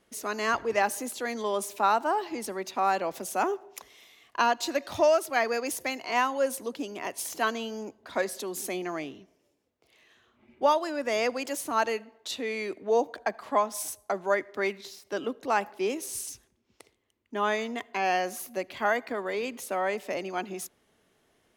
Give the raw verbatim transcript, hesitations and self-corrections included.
This one out with our sister-in-law's father, who's a retired officer, uh, to the Causeway, where we spent hours looking at stunning coastal scenery. While we were there, we decided to walk across a rope bridge that looked like this, known as the Carrick-a-Reed. Sorry for anyone who's